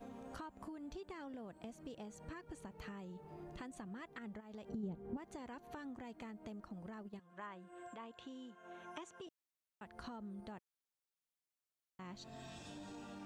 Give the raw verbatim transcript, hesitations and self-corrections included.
ขอบคุณที่ดาวน์โหลด เอส บี เอส ภาคภาษาไทยท่านสามารถอ่านรายละเอียดว่าจะรับฟังรายการเต็มของเราอย่างไรได้ที่ เอส บี เอส ดอท คอม ดอท สแลช